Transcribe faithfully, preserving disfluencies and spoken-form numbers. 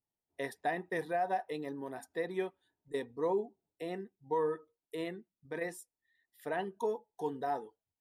Está enterrada en el monasterio de Brouwenborg en Brest, Franco Condado.